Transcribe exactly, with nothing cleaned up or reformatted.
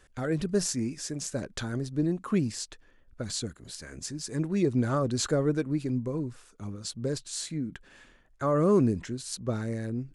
Our intimacy since that time has been increased by circumstances, and we have now discovered that we can both of us best suit our own interests by an